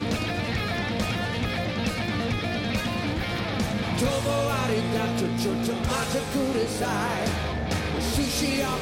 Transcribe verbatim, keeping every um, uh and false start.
遠回りだとちょっとまたください。寿司屋